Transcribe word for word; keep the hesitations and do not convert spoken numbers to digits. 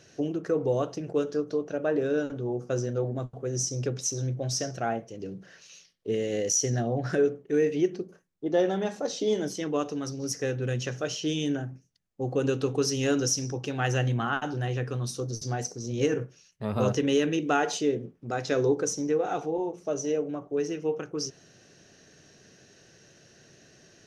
fundo que eu boto enquanto eu estou trabalhando ou fazendo alguma coisa assim que eu preciso me concentrar, entendeu? É, senão eu, eu evito. E daí na minha faxina, assim, eu boto umas músicas durante a faxina, ou quando eu tô cozinhando, assim, um pouquinho mais animado, né? Já que eu não sou dos mais cozinheiros, Aham. volta e meia me bate, bate a louca, assim, deu, ah, vou fazer alguma coisa e vou pra cozinha.